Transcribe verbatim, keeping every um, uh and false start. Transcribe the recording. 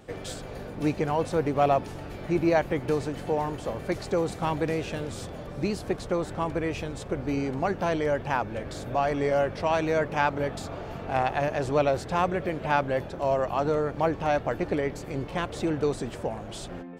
We can also develop pediatric dosage forms or fixed dose combinations. These fixed dose combinations could be multi-layer tablets, bi-layer, tri-layer tablets, uh, as well as tablet in tablet or other multi-particulates in capsule dosage forms.